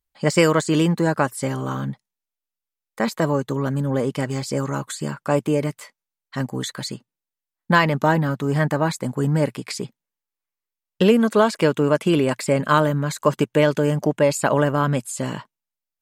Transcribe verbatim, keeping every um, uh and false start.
ja seurasi lintuja katseellaan. Tästä voi tulla minulle ikäviä seurauksia, kai tiedät, hän kuiskasi. Nainen painautui häntä vasten kuin merkiksi. Linnut laskeutuivat hiljakseen alemmas kohti peltojen kupeessa olevaa metsää.